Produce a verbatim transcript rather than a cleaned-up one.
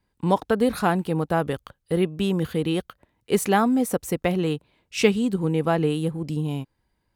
مقتدر خان کے مطابق ربی مخیریق اسلام میں سب سے پہلے شہید ہونے والے یہودی ہیں۔